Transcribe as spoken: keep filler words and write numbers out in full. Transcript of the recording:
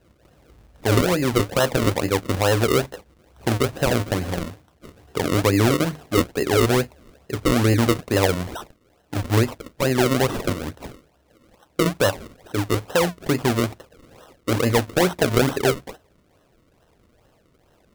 Der oberjubel pratarbejdere på havet som befal på ham. Der oberjubel løb det over et uventet bjerg. Et rigt bejlommer sol. Opa, som befal på hovedet, og jeg har brugt at vente op.